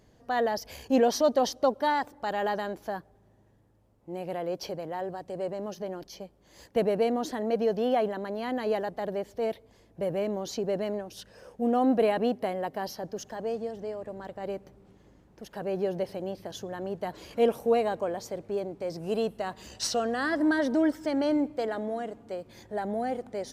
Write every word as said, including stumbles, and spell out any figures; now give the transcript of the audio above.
palas y los otros tocad para la danza. Negra leche del alba te bebemos de noche, te bebemos al mediodía y la mañana y al atardecer, bebemos y bebemos. Un hombre habita en la casa, tus cabellos de oro, Margaret, tus cabellos de ceniza, Sulamita. Él juega con las serpientes, grita, sonad más dulcemente la muerte, la muerte